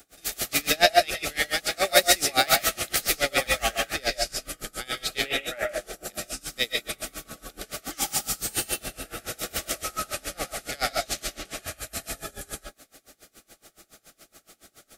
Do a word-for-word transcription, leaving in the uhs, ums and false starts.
do that. Thank you very much. Oh, I see why. I see why we have a problem. Yes, I understand it. It is stated. Oh my gosh.